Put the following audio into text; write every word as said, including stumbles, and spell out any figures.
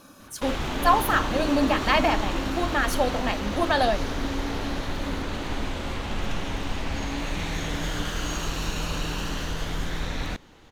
ชุดเจ้าสาวมึงมึงอยากได้แบบไหนมึงพูดมาโชว์ตรงไหนมึงพูดมาเลย